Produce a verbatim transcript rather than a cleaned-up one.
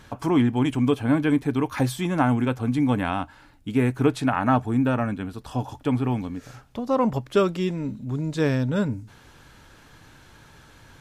앞으로 일본이 좀 더 정향적인 태도로 갈 수 있는 안을 우리가 던진 거냐. 이게 그렇지는 않아 보인다라는 점에서 더 걱정스러운 겁니다. 또 다른 법적인 문제는